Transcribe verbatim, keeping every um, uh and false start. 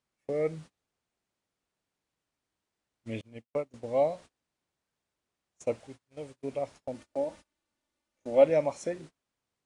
Mais je n'ai pas de bras. Ça coûte neuf dollars trente-trois pour aller à Marseille.